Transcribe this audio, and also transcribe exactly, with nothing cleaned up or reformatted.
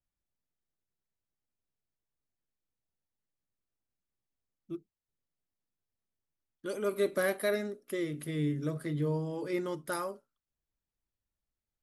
Lo, lo que pasa, Karen, que, que lo que yo he notado